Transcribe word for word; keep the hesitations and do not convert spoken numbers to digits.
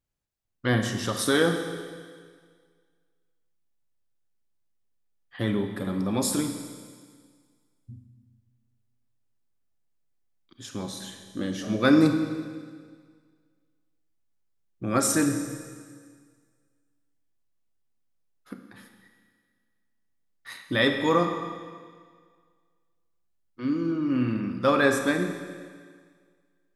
ماشي، شخصية. حلو الكلام ده، مصري؟ مش مصري. ماشي، مغني؟ ممثل؟ لعيب كرة؟ مم. دوري اسباني؟